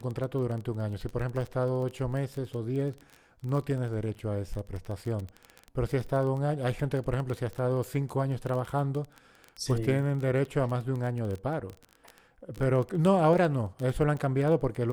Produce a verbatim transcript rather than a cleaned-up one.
contrato durante un año. Si por ejemplo ha estado ocho meses o diez, no tienes derecho a esa prestación. Pero si ha estado un año, hay gente que por ejemplo si ha estado cinco años trabajando, pues sí. tienen derecho a más de un año de paro. Pero no, ahora no, eso lo han cambiado porque